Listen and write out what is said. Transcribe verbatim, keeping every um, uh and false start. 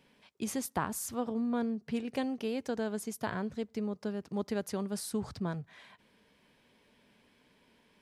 Ist es das, warum man pilgern geht, oder was ist der Antrieb, die Motivation, was sucht man?